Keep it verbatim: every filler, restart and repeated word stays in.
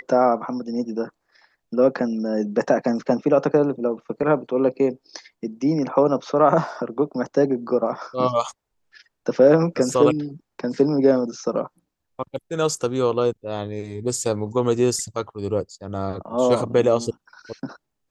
بتاع محمد هنيدي ده، اللي هو كان بتاع كان كان في لقطة كده، اللي لو فاكرها بتقول لك ايه: اديني الحقنة بسرعة ارجوك محتاج الجرعة. اه. انت فاهم؟ كان بس والله فيلم كان فيلم جامد الصراحة. فكرتني يا اسطى بيه والله، انت يعني لسه من الجمله دي لسه فاكره دلوقتي، انا كنتش اه واخد بالي اصلا.